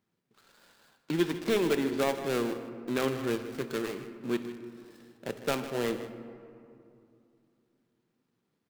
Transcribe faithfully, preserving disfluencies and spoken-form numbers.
He was a king, but he was also known for his trickery, which at some point